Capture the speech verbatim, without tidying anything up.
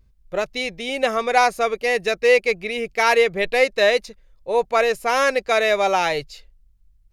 प्रतिदिन हमरासभकेँ जतेक गृहकार्य भेटैत अछि ओ परेशान करयवला अछि।